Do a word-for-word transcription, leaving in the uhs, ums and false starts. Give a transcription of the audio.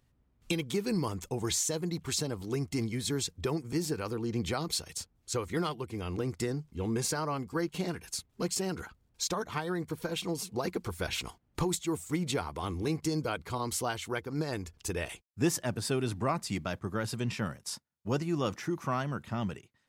In a given month, over seventy percent of LinkedIn users don't visit other leading job sites. So if you're not looking on LinkedIn, you'll miss out on great candidates like Sandra. Start hiring professionals like a professional. Post your free job on linkedin dot com slash recommend today. This episode is brought to you by Progressive Insurance. Whether you love true crime or comedy,